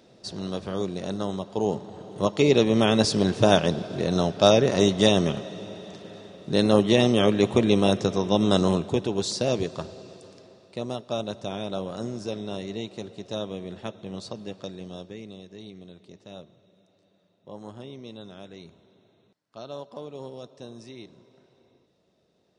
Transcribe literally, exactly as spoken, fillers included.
اسم المفعول لأنه مقرون، وقيل بمعنى اسم الفاعل لأنه قارئ أي جامع، لأنه جامع لكل ما تتضمنه الكتب السابقة، كما قال تعالى: وأنزلنا إليك الكتاب بالحق مصدقا لما بين يديه من الكتاب ومهيمنا عليه. قال: وقوله والتنزيل